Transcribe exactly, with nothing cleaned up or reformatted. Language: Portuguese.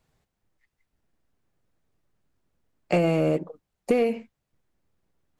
É T.